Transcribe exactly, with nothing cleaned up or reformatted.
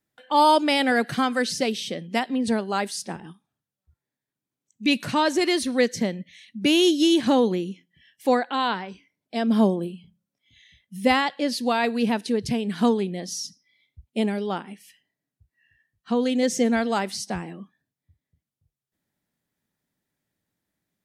all manner of conversation. That means our lifestyle. Because it is written, be ye holy, for I am holy. That is why we have to attain holiness in our life. Holiness in our lifestyle.